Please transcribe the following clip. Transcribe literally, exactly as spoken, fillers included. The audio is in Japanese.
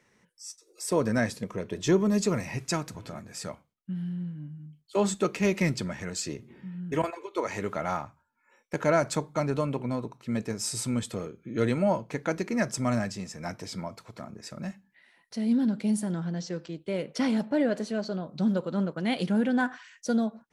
そうでない人に比べてじゅうぶんのいちぐらい減っちゃうってことなんですよ。うん、そうすると経験値も減るし、うん、いろんなことが減るから、だから直感でどんどんどんどん決めて進む人よりも結果的にはつまらない人生になってしまうってことなんですよね。じゃあ今の健さんのお話を聞いて、じゃあやっぱり私はそのどんどこどんどこね、いろいろなその